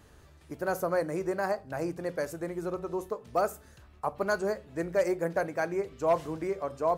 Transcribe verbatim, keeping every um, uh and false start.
इतना समय नहीं देना है, ना ही इतने पैसे देने की जरूरत है दोस्तों। बस अपना जो है दिन का एक घंटा निकालिए, जॉब ढूंढिए और जॉब